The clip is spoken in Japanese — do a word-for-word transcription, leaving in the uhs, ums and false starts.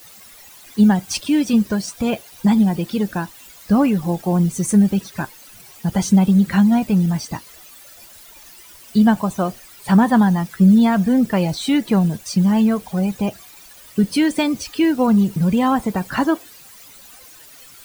今地球人として何ができるか、どういう方向に進むべきか、私なりに考えてみました。今こそ様々な国や文化や宗教の違いを超えて、宇宙船地球号に乗り合わせた家族